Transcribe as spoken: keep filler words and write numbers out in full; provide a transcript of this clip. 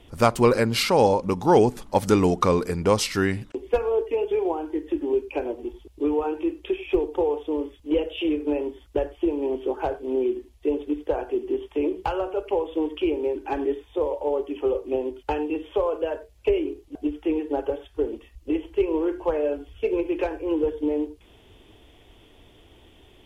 that will ensure the growth of the local industry. Several things we wanted to do with cannabis. We wanted to show persons the achievements that Symington has made since we started this thing. A lot of persons came in and they saw our development and they saw that, hey, this thing is not a sprint. This thing requires significant investment.